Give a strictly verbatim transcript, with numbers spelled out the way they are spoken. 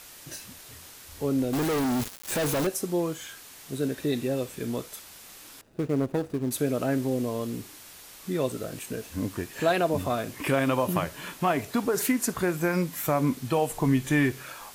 und äh, fest an Litzeburg sind eine kleine Jahre für Mod zweihundert Einwohner und wie ist es eigentlich nicht? Okay. Klein aber fein. Klein aber fein. Mike, du bist Vizepräsident vom Dorfkomitee